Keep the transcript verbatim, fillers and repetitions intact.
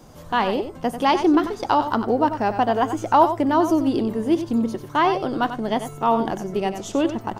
frei. Das gleiche mache ich auch am Oberkörper. Da lasse ich auch genauso wie im Gesicht die Mitte frei und mache den Rest braun, also die ganze Schulterpartie